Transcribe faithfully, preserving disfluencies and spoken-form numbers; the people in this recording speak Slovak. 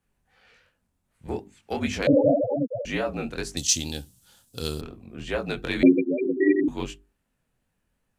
Vo obyčajne žiadny trestný čin, žiadne previnenie,